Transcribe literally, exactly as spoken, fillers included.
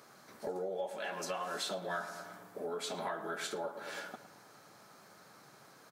or roll off of Amazon or somewhere, or some hardware store.